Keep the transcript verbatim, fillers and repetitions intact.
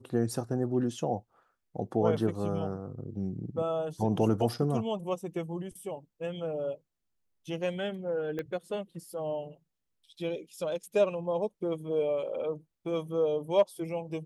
qu'il y a une certaine évolution, on pourra Ouais, dire, effectivement. euh, Ben, je, dans, dans je le bon pense que tout le chemin. monde voit cette évolution. Même, euh, je dirais même euh, les personnes qui sont, je dirais, qui sont externes au Maroc peuvent, euh, peuvent euh, voir ce genre